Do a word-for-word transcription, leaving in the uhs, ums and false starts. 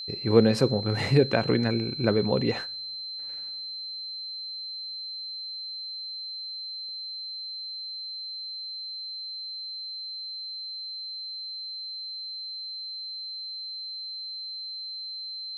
Y bueno, eso como que medio te arruina l- la memoria.